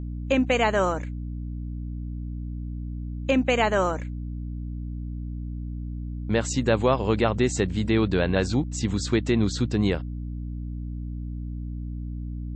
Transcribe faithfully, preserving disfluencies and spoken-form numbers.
Emperador. Emperador. Merci d'avoir regardé cette vidéo de Hanazu. Si vous souhaitez nous soutenir,